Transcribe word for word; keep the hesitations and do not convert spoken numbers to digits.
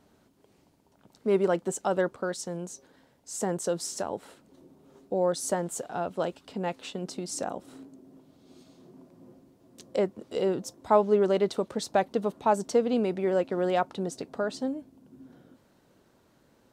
maybe like this other person's sense of self or sense of like connection to self. It, it's probably related to a perspective of positivity. Maybe you're like a really optimistic person.